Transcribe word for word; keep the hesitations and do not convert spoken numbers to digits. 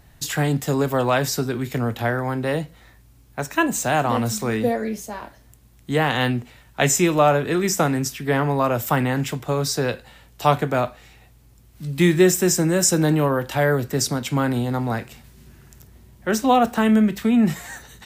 trying to live our life so that we can retire one day. That's kind of sad, That's honestly. Very sad. Yeah, and I see a lot of, at least on Instagram, a lot of financial posts that talk about do this, this, and this, and then you'll retire with this much money. And I'm like, there's a lot of time in between